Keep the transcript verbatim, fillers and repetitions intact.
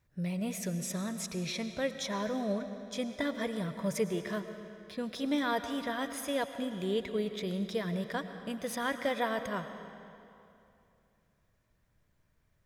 मैंने सुनसान स्टेशन पर चारों ओर चिंता भरी आँखों से देखा क्योंकि मैं आधी रात से अपनी लेट हुई ट्रेन के आने का इंतज़ार कर रहा था।